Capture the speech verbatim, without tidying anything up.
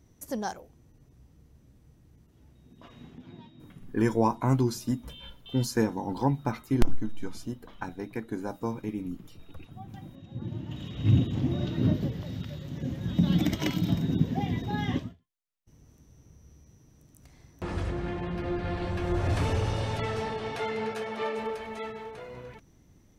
Les rois indo-scythes conservent en grande partie leur culture scythe avec quelques apports helléniques.